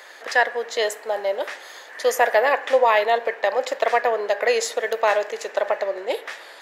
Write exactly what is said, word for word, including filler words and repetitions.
ఉపచార పూజ చేస్తున్నాను నేను. చూసారు కదా, అట్లు వాయినాలు పెట్టాము. చిత్రపటం ఉంది అక్కడ, ఈశ్వరుడు పార్వతి చిత్రపటం ఉంది.